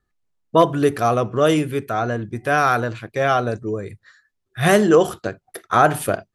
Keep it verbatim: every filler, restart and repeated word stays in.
بابليك على برايفت على البتاع على الحكاية على الرواية. هل اختك عارفة